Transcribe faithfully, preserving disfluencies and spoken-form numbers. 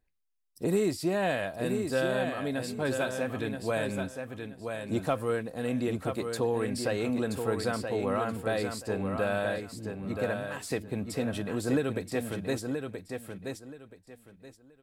It is, yeah. And, it is, yeah. Um, I mean, I and, suppose that's um, evident I mean, I when that's evident when you cover an, an Indian cricket tour in, say, England, for example, where I'm based, and uh, you get a massive contingent. It was a little bit different. This a little bit different. This a little bit different. This a little.